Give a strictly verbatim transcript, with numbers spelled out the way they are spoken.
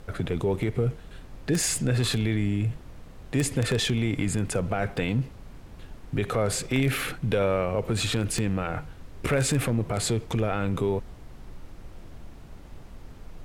with the goalkeeper. This necessarily, this necessarily isn't a bad thing, because if the opposition team are pressing from a particular angle